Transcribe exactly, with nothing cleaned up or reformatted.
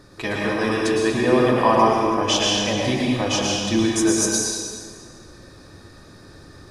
Care related to video and audio compression and decompression do exist.